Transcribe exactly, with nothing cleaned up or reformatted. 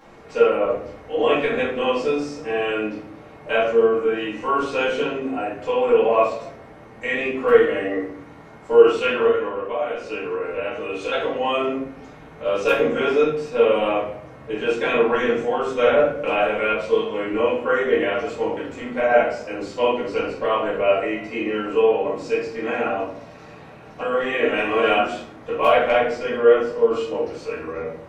to Lincoln Hypnosis, and after the first session, I totally lost any craving for a cigarette or to buy a cigarette. After the second one, uh, second visit, uh, it just kind of reinforced that, but I have absolutely no craving after smoking two packs and smoking since probably about eighteen years old. I'm sixty now. I really am, man, to buy a pack of cigarettes or smoke a cigarette.